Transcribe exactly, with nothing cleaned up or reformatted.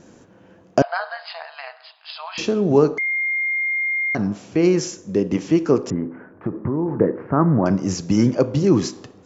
Another challenge social workers face the difficulty to prove that someone is being abused.